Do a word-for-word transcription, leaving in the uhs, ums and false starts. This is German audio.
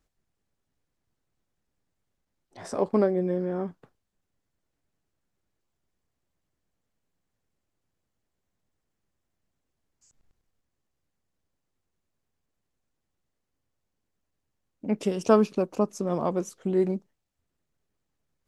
Das ist auch unangenehm, ja. Okay, ich glaube, ich bleibe trotzdem beim Arbeitskollegen.